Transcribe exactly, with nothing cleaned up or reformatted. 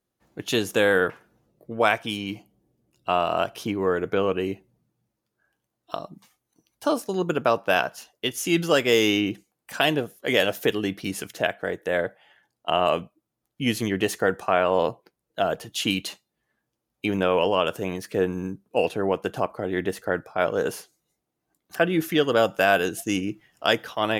which is their wacky uh, keyword ability. Um, tell us a little bit about that. It seems like a kind of, again, a fiddly piece of tech right there. Uh, using your discard pile uh, to cheat, even though a lot of things can alter what the top card of your discard pile is. How do you feel about that as the iconic